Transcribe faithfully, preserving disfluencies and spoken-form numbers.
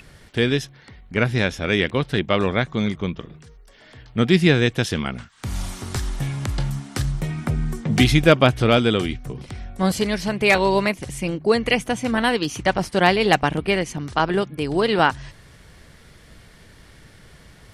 Ustedes, gracias a Saray Acosta y Pablo Rasco en el control. Noticias de esta semana. Visita pastoral del obispo. Monseñor Santiago Gómez se encuentra esta semana de visita pastoral en la parroquia de San Pablo de Huelva.